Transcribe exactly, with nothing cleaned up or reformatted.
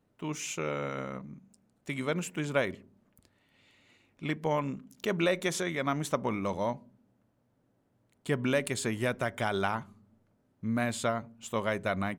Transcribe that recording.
τους, ε, την κυβέρνηση του Ισραήλ. Λοιπόν, και μπλέκεσαι, για να μην στα πολυλογώ, και μπλέκεσαι για τα καλά μέσα στο γαϊτανάκι